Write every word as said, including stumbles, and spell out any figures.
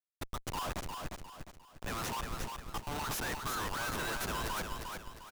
It was, it was, I want to say for residents, it was like